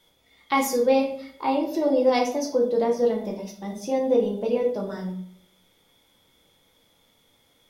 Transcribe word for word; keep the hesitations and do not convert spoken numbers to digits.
A su vez, ha influido a estas culturas durante la expansión del Imperio Otomano.